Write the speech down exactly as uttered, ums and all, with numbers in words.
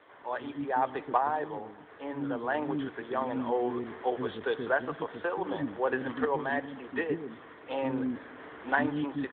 or Ethiopic Bible in the language that the young and old overstood. So that's a fulfillment. What His Imperial Majesty did in nineteen